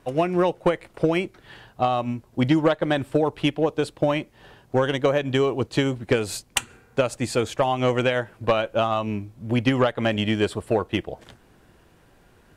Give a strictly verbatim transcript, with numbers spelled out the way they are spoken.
One real quick point, um, we do recommend four people at this point. We're going to go ahead and do it with two because Dusty's so strong over there, but um, we do recommend you do this with four people.